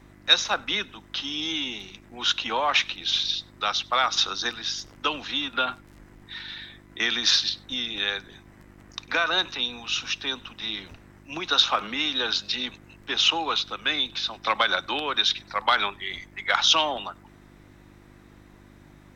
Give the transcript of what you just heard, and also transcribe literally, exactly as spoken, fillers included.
É sabido que os quiosques das praças, eles dão vida, eles e, é, garantem o sustento de muitas famílias, de pessoas também que são trabalhadores, que trabalham de, de garçom,